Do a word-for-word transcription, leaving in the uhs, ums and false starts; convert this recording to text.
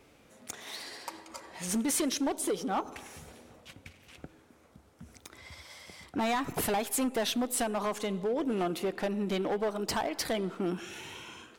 Das ist ein bisschen schmutzig, ne? Naja, vielleicht sinkt der Schmutz ja noch auf den Boden und wir könnten den oberen Teil trinken.